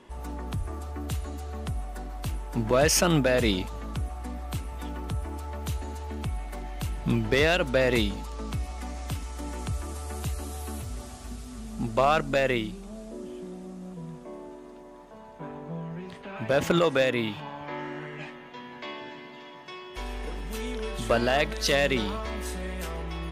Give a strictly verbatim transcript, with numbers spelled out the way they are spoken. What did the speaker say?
boysenberry, bearberry, barberry, buffaloberry, black cherry,